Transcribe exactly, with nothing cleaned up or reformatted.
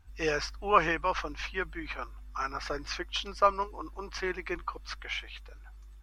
Er ist Urheber von vier Büchern, einer Science-Fiction-Sammlung und unzähligen Kurzgeschichten.